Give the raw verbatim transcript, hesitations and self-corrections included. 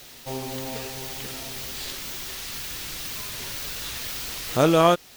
هل